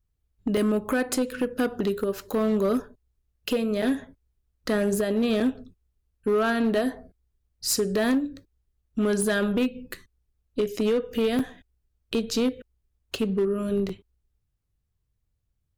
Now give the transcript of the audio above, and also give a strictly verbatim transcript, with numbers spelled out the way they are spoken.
Democratic Republic of Congo, Kenya, Tanzania, Rwanda, Sudan, Mozambique, Ethiopia, Egypt ki Burundi.